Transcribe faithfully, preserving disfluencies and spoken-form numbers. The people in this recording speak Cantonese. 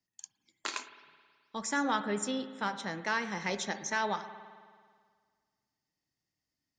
學生話佢知發祥街係喺長沙灣